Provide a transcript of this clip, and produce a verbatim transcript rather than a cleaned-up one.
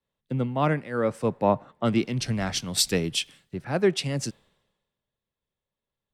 in the modern era of football on the international stage. They've had their chances.